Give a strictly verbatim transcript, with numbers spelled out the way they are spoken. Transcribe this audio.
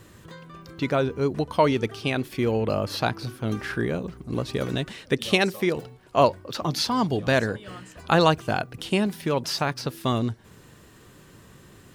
Do you guys, uh, we'll call you the Canfield uh, Saxophone Trio, unless you have a name. The, the Canfield, ensemble. oh, ensemble the better. Ensemble. I like that. The Canfield Saxophone